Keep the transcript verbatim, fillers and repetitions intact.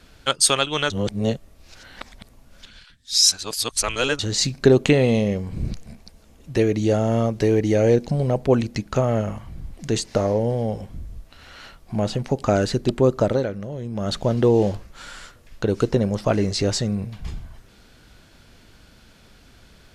Son algunas. No, ne- Esos exámenes. Entonces sí creo que debería, debería haber como una política de Estado más enfocada a ese tipo de carreras, ¿no? Y más cuando creo que tenemos falencias en,